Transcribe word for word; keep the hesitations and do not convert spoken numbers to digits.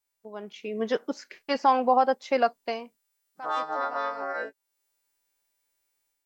वंशी मुझे उसके सॉन्ग बहुत अच्छे लगते हैं। काफ़ी अच्छा गाना गाता है।